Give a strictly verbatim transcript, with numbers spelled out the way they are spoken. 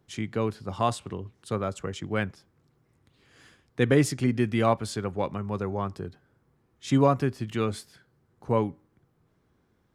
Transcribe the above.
she'd go to the hospital, so that's where she went. They basically did the opposite of what my mother wanted. She wanted to just, quote,